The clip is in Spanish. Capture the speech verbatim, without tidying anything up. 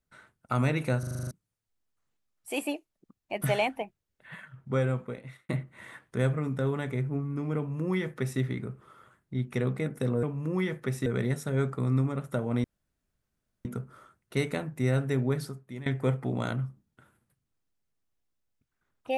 Américas. Sí, sí, excelente. Bueno, pues te voy a preguntar una que es un número muy específico. Y creo que te lo digo muy específico. Deberías saber que un número está bonito. ¿Qué cantidad de huesos tiene el cuerpo humano?